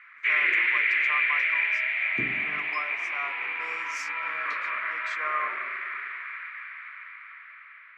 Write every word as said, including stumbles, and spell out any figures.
Uh, Triple H and Shawn Michaels. There was uh, The Miz and Big Show.